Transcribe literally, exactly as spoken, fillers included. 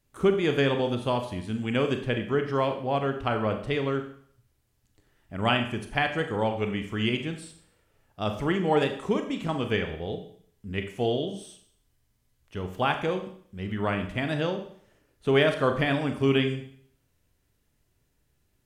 could be available this offseason. We know that Teddy Bridgewater, Tyrod Taylor, and Ryan Fitzpatrick are all going to be free agents. Uh, three more that could become available: Nick Foles, Joe Flacco, maybe Ryan Tannehill. So we ask our panel, including